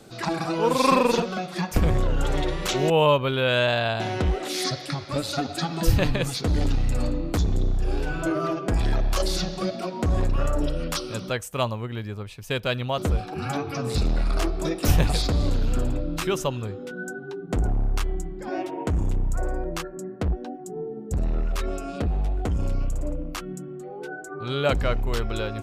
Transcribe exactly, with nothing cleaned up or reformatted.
О, бля. Это так странно выглядит вообще. Вся эта анимация. Чё со мной? Ля какой, бля.